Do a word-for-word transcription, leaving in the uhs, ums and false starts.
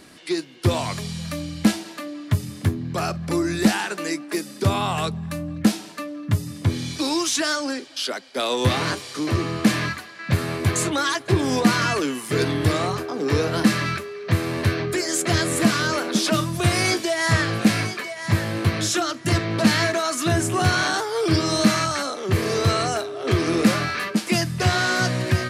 Кидок, популярный кидок. Кушали шоколадку, смакували вино. Ти сказала, що вийде, що тебе розвезло. Кидок,